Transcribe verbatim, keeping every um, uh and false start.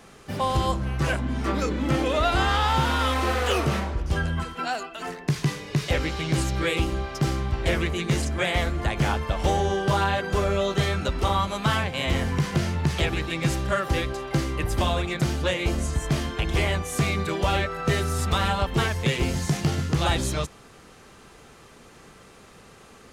Everything is great, everything is grand. I got the whole wide world in the palm of my hand. Everything is perfect, it's falling into place. I can't seem to wipe this smile off my face. Life smells